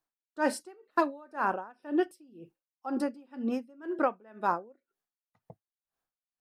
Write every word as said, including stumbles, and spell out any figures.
Does dim cawod arall yn y tŷ, ond dydy hynny ddim yn broblem fawr.